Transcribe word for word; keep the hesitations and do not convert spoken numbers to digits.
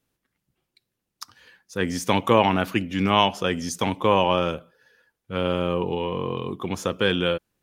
Ça existe encore en Afrique du Nord, ça existe encore, euh, euh, au, comment ça s'appelle,